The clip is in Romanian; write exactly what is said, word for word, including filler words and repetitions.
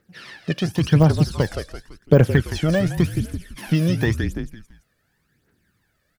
Deci este ceva suspect. Perfecțiunea este finită, este